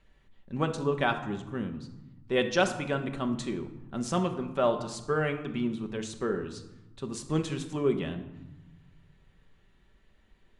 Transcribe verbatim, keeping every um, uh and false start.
and went to look after his grooms. They had just begun to come to, and some of them fell to spurring the beams with their spurs, till the splinters flew again,